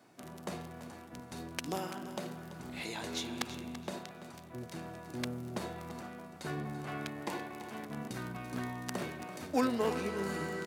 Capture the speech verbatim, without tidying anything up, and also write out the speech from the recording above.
말해야지. 울먹이는